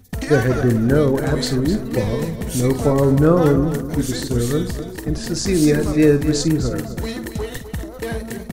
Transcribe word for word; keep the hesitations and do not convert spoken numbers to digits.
There had been no absolute quarrel, no quarrel known to the servant, and Cecilia did receive her.